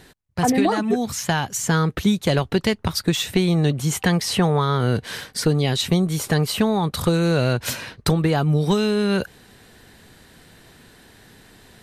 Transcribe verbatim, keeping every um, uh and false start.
Parce ah, que moi, l'amour, je... ça, ça implique, alors peut-être parce que je fais une distinction, hein, euh, Sonia, je fais une distinction entre euh, tomber amoureux,